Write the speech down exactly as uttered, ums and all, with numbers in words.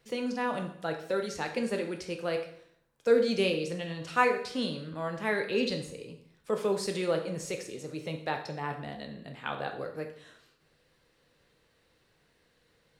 things now in like thirty seconds that it would take like thirty days and an entire team or entire agency for folks to do like in the sixties, if we think back to Mad Men and, and how that worked. Like,